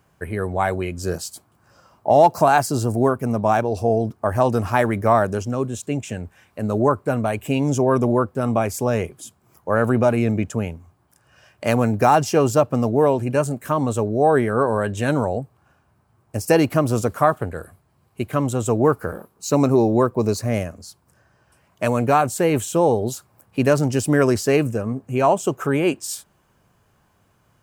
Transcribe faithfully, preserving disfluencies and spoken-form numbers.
here why we exist. All classes of work in the Bible hold are held in high regard. There's no distinction in the work done by kings or the work done by slaves or everybody in between. And when God shows up in the world, he doesn't come as a warrior or a general. Instead, he comes as a carpenter. He comes as a worker, someone who will work with his hands. And when God saves souls, he doesn't just merely save them, he also creates